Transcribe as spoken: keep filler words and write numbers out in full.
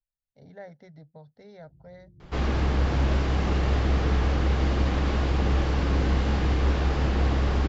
Et il a été déporté et après,